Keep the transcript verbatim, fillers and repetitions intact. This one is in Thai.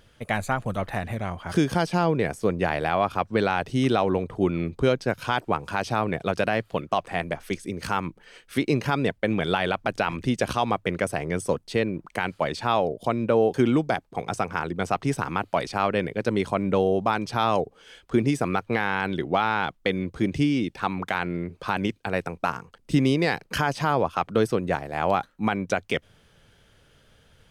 ในการสร้างผลตอบแทนให้เราครับคือค่าเช่าเนี่ยส่วนใหญ่แล้วอะครับเวลาที่เราลงทุนเพื่อจะคาดหวังค่าเช่าเนี่ยเราจะได้ผลตอบแทนแบบ Fixed Income Fixed Income เนี่ยเป็นเหมือนรายรับประจำที่จะเข้ามาเป็นกระแสเงินสดเช่นการปล่อยเช่าคอนโดคือรูปแบบของอสังหาริมทรัพย์ที่สามารถปล่อยเช่าได้เนี่ยก็จะมีคอนโดบ้านเช่าพื้นที่สำนักงานหรือว่าเป็นพื้นที่ทำการพาณิชย์อะไรต่างๆทีนี้เนี่ยค่าเช่าอะครับโดยส่วนใหญ่แล้วอะมันจะเก็บ